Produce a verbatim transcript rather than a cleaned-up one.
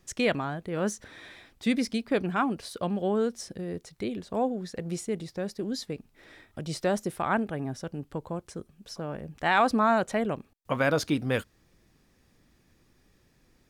sker meget. Det er også typisk i Københavnsområdet, øh, til dels Aarhus, at vi ser de største udsving og de største forandringer sådan på kort tid. Så øh, der er også meget at tale om. Og hvad er der sket med